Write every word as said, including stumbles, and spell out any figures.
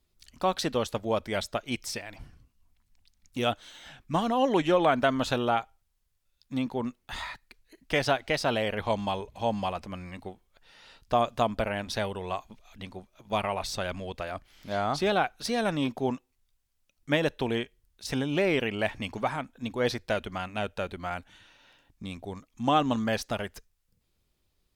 kaksitoistavuotiaasta itseäni. Ja mä oon ollut jollain tämmöisellä niin kuin kesä, kesäleirihommalla, hommalla, tämmöinen niin kuin ta, Tampereen seudulla niin kuin Varalassa ja muuta. Ja siellä, siellä niin kuin meille tuli sille leirille niin kuin vähän niin kuin esittäytymään, näyttäytymään niin kuin maailmanmestarit